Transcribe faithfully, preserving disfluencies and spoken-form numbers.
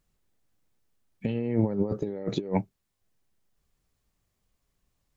Y vuelvo a tirar yo.